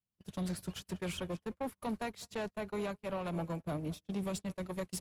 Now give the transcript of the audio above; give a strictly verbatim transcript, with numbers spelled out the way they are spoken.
dotyczących cukrzycy pierwszego typu w kontekście tego, jakie role mogą pełnić, czyli właśnie tego, w jaki